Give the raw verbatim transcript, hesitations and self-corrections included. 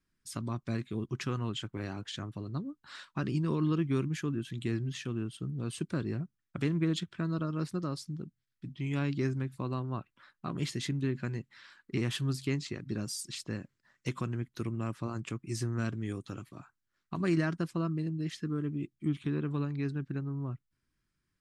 Sabah belki o- uçağın olacak veya akşam falan ama hani yine oraları görmüş oluyorsun, gezmiş oluyorsun. Ya süper ya. Ya benim gelecek planlar arasında da aslında bir dünyayı gezmek falan var. Ama işte şimdilik hani e, yaşımız genç ya, biraz işte ekonomik durumlar falan çok izin vermiyor o tarafa. Ama ileride falan benim de işte böyle bir ülkeleri falan gezme planım var.